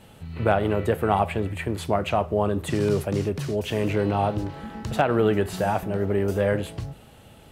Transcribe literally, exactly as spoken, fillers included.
about, you know, different options between the Smart Shop one and two, if I needed a tool change or not, and just had a really good staff and everybody was there just